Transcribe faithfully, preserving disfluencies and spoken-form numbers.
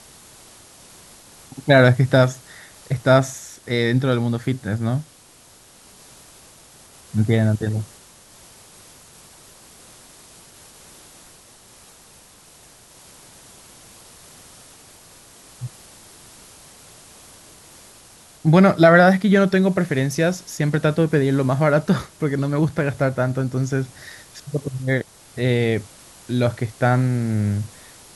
Claro, es que estás, estás eh, dentro del mundo fitness, ¿no? Entiendo, entiendo. Bueno, la verdad es que yo no tengo preferencias, siempre trato de pedir lo más barato porque no me gusta gastar tanto, entonces suelo pedir, eh, los que están